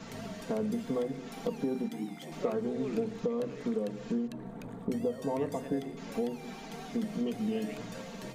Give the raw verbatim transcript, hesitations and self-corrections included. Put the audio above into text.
and this might appear to be driving closer to the screen. With the smaller particles, both to make gains.